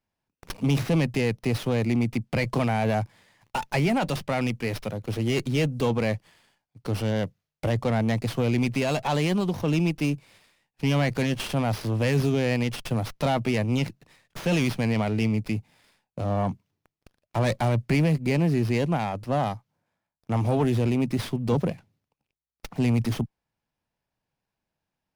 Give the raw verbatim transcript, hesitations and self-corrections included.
my chceme tie, tie svoje limity prekonať a, a, a je na to správny priestor. Akože je, je dobre akože prekonať nejaké svoje limity, ale, ale jednoducho limity vnímame ako niečo, čo nás väzuje, niečo, čo nás trápi a nech, chceli by sme nemať limity. Uh, ale, ale príbeh Genesis jedna a dva nám hovorí, že limity sú dobré. Limity sú